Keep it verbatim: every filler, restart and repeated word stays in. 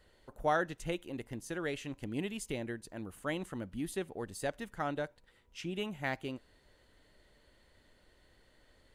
required to take into consideration community standards and refrain from abusive or deceptive conduct, cheating, hacking,